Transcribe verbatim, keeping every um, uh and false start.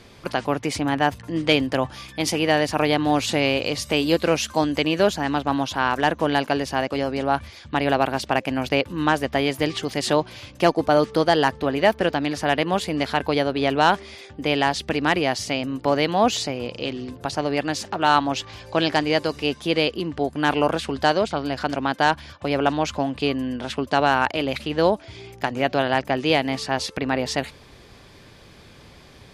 cortísima edad dentro. Enseguida desarrollamos eh, este y otros contenidos. Además vamos a hablar con la alcaldesa de Collado Villalba, Mariola Vargas, para que nos dé más detalles del suceso que ha ocupado toda la actualidad. Pero también les hablaremos, sin dejar Collado Villalba, de las primarias en Podemos. Eh, el pasado viernes hablábamos con el candidato que quiere impugnar los resultados, Alejandro Mata. Hoy hablamos con quien resultaba elegido candidato a la alcaldía en esas primarias, Sergio.